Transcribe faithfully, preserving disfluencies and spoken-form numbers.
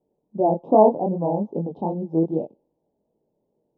There are twelve animals in the Chinese zodiac.